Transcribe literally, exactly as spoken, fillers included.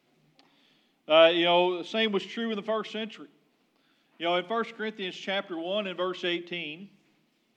Uh, you know, the same was true in the first century. You know, in First Corinthians chapter one and verse eighteen,